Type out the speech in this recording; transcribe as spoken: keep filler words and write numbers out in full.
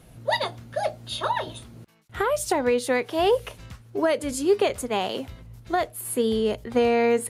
What a good choice. Hi, Strawberry Shortcake. What did you get today? Let's see, there's